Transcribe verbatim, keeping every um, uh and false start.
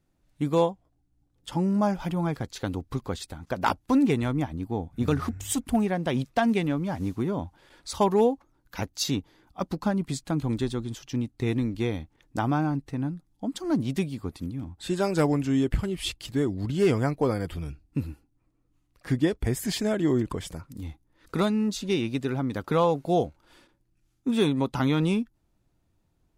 이거 정말 활용할 가치가 높을 것이다. 그러니까 나쁜 개념이 아니고 이걸 음. 흡수통일한다 이딴 개념이 아니고요. 서로 같이 아, 북한이 비슷한 경제적인 수준이 되는 게 남한한테는 엄청난 이득이거든요. 시장 자본주의에 편입시키되 우리의 영향권 안에 두는. 음. 그게 베스트 시나리오일 것이다. 예. 그런 식의 얘기들을 합니다. 그러고 이제 뭐 당연히